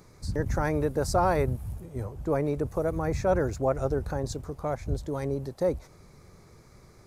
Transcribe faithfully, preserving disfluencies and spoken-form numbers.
You're trying to decide, you know, do I need to put up my shutters? What other kinds of precautions do I need to take?